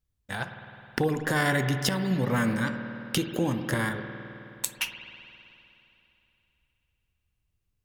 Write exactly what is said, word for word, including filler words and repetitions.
pol kare gicamo muranga ki kwon kal.